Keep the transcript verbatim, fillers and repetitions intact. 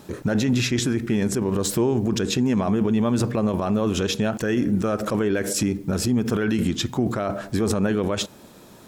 Na dzień dzisiejszy tych pieniędzy po prostu w budżecie nie mamy, bo nie mamy zaplanowane od września tej dodatkowej lekcji, nazwijmy to religii, czy kółka związanego właśnie